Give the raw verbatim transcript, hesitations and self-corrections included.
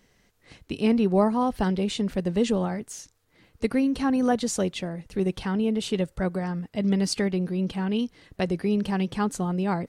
the Andy Warhol Foundation for the Visual Arts, the Greene County Legislature through the County Initiative Program administered in Greene County by the Greene County Council on the Arts,